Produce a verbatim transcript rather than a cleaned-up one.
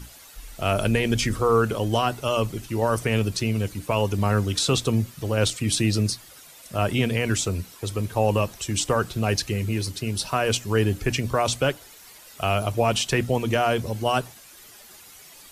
Uh, a name that you've heard a lot of if you are a fan of the team and if you followed the minor league system the last few seasons. Uh, Ian Anderson has been called up to start tonight's game. He is the team's highest-rated pitching prospect. Uh, I've watched tape on the guy a lot.